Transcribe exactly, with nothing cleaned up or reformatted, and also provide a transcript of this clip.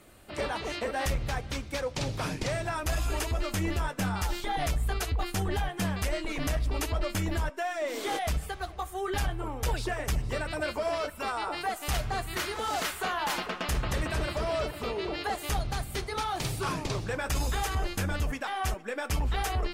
É da E K que quero cuca. Ela mesmo não pode ouvir nada. Cheque, sempre pra fulana. Ele mesmo não pode ouvir nada. Cheque, sempre pra fulano. Cheque, e ela tá nervosa. Vê só, tá assim de moça. Ele tá nervoso. Vê só, tá assim de moço. Problema é tu, problema é dúvida. Problema é tu.